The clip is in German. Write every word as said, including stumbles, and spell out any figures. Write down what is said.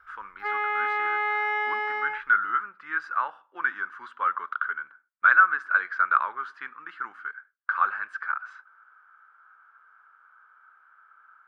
von Mesut Özil und die Münchner Löwen, die es auch ohne ihren Fußballgott können. Mein Name ist Alexander Augustin und ich rufe Karl-Heinz Kaas.